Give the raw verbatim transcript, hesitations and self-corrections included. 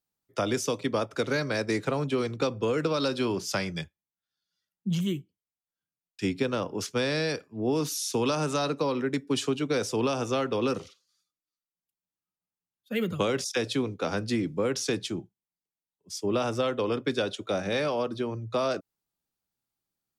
इकतालीस सौ की बात कर रहे हैं, मैं देख रहा हूँ जो इनका बर्ड वाला जो साइन है, जी ठीक है ना, उसमें वो सोलह हजार का ऑलरेडी पुश हो चुका है, सोलह हजार डॉलर। सही बताओ? बर्ड स्टैचू उनका, हाँ जी, बर्ड स्टैचू सोलह हजार डॉलर पे जा चुका है। और जो उनका